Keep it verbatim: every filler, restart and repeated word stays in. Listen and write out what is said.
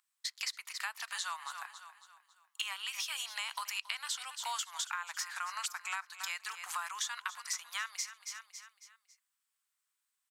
και σπιτικά τραπεζώματα. Η αλήθεια είναι ότι ένα σωρό κόσμος άλλαξε χρόνο στα κλαμπ του κέντρου που βαρούσαν από τις εννιά και μισή